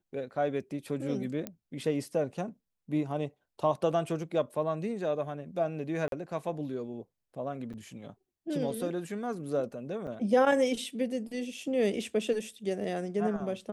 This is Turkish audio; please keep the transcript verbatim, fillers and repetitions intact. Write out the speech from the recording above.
ve kaybettiği çocuğu Hı. gibi bir şey isterken bir hani tahtadan çocuk yap falan deyince adam hani ben ne diyor herhalde kafa buluyor bu falan gibi düşünüyor. Kim olsa Hı. öyle düşünmez mi zaten değil mi? Yani iş bir de düşünüyor. İş başa düştü gene yani. Gene mi Ha, baştan